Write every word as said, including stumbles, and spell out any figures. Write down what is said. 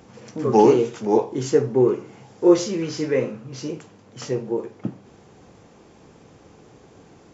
Okay, boat. It's a boat. O C B C Bank, you see, it's a boat.